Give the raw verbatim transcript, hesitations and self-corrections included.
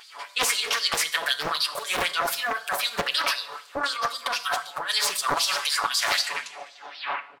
Ese hecho de que se trata de un estudio de introducción a la adaptación de películas, uno de los puntos más populares y famosos de Jonas Sebastian.